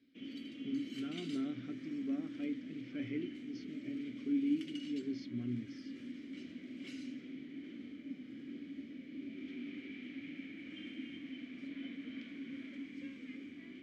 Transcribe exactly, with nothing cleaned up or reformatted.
Und Nana hat in Wahrheit ein Verhältnis mit einem Kollegen ihres Mannes.